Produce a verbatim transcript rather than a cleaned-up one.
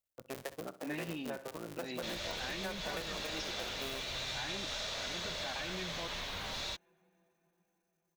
नहीं, नहीं, time important, time अरे तो टाइम इम्पोर्टेंट